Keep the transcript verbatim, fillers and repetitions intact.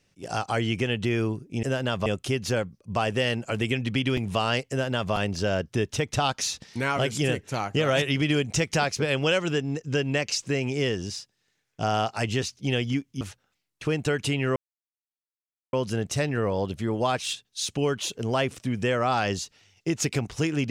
Uh, are you going to do, you know, not, you know, kids are by then, are they going to be doing Vine, not, not Vines, uh, the TikToks? Now like, it's you know, TikTok. Yeah, right. You'll be doing TikToks and whatever the the next thing is. Uh, I just, you know, you, you have twin thirteen-year-olds and a ten-year-old. If you watch sports and life through their eyes, it's a completely